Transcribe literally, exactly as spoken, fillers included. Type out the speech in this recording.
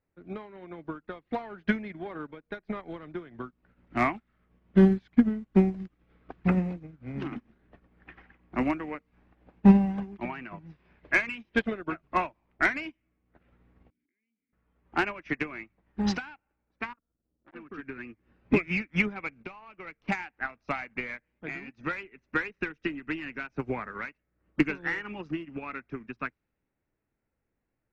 No, no, no, Bert. Uh, flowers do need water, but that's not what I'm doing, Bert. Oh? Hmm. I wonder what... Oh, I know. Ernie? Just a minute, Bert. Uh, oh, Ernie? I know what you're doing. Stop! Stop! I know what you're doing. You, you, you have a dog or a cat outside there, and it's very, it's very thirsty, and you're bringing a glass of water, right? Because animals need water, too, just like...